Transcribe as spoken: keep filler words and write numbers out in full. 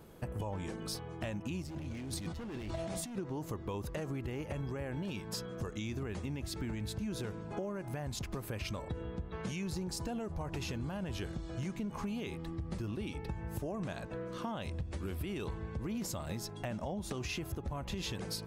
volumes, an easy-to-use utility suitable for both everyday and rare needs for either an inexperienced user or advanced professional. Using Stellar Partition Manager, you can create, delete, format, hide, reveal, resize, and also shift the partitions